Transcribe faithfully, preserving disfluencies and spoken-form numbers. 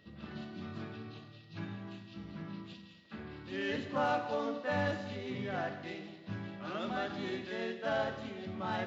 Isto acontece a quem ama de verdade, mas